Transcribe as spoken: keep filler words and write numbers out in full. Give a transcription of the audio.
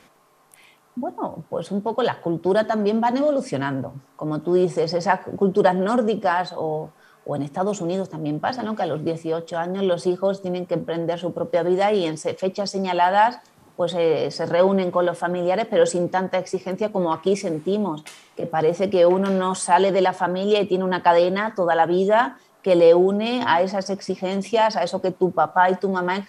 Bueno, pues un poco las culturas también van evolucionando. Como tú dices, esas culturas nórdicas o, o en Estados Unidos también pasa, ¿no? Que a los dieciocho años los hijos tienen que emprender su propia vida y en fechas señaladas pues eh, se reúnen con los familiares, pero sin tanta exigencia como aquí sentimos, que parece que uno no sale de la familia y tiene una cadena toda la vida que le une a esas exigencias, a eso que tu papá y tu mamá